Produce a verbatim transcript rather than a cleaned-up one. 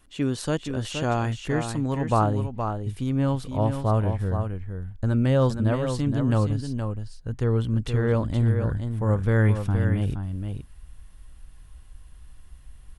She was such she was a such shy, a shy, fearsome little body, little body. The females, the females all, flouted, all her. flouted her, and the males and the never, males seemed, never to notice seemed to notice that there was material, there was material in her in for a very, for a fine, very mate. fine mate.